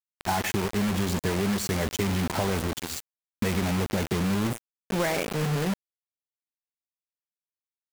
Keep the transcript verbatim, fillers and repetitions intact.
actual images that they're witnessing are changing colors, which is making them look like they move. Right. Mm-hmm.